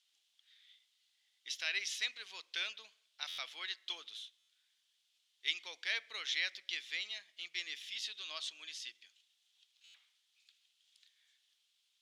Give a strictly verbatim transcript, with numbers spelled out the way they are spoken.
Estarei sempre votando a favor de todos, em qualquer projeto que venha em benefício do nosso município.